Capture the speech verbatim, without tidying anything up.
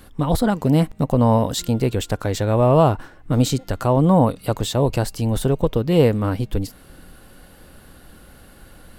まあおそらくね、まあ、この資金提供した会社側は、まあ、見知った顔の役者をキャスティングすることで、まあヒットに